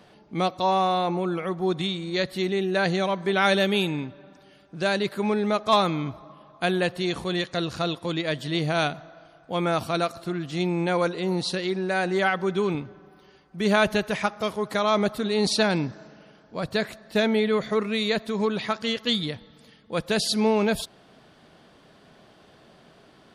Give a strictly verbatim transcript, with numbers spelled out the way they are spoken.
مقام العبودية لله رب العالمين، ذلكم المقام التي خلق الخلق لأجلها، وما خلقت الجن والإنس إلا ليعبدون. بها تتحقق كرامة الإنسان وتكتمل حريته الحقيقية وتسمو نفسه